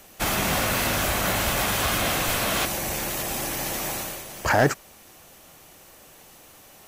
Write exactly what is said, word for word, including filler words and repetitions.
排除